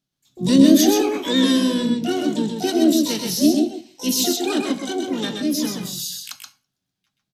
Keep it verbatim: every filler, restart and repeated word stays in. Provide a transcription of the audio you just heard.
De nos jours, le port de thermostat est surtout important pour la plaisance.